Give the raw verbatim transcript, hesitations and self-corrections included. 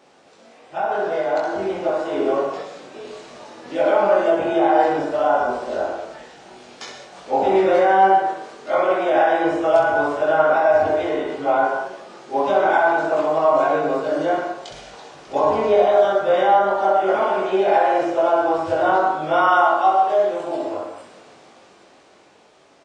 هذا البيان فيه تفصيل لعمر النبي عليه الصلاة والسلام، وفيه بيان عمره عليه الصلاة والسلام على سبيل الإجمال وكما عاد صلى الله عليه وسلم، وفيه أيضا بيان قدر عمره عليه الصلاة والسلام ما